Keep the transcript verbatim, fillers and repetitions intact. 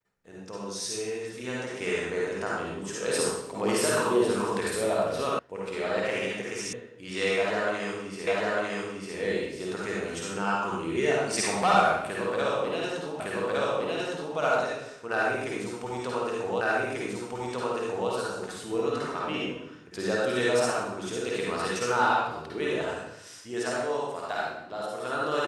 Entonces, fíjate que depende también mucho de eso. Como dice al comienzo, el contexto de la persona. Porque vaya que hay gente que sí, y llega ya viejo, y dice, llega ya viejo, y dice, hey, siento que no he hecho nada con mi vida. Y se compara, que es lo peor, mírate tú, que es lo peor, mírate tú compararte con alguien que hizo un poquito más de cosas, alguien que hizo un poquito más de cosas, porque estuvo en otro camino. Entonces ya tú llegas a la conclusión de que no has hecho nada con tu vida. Y es algo fatal. Las personas no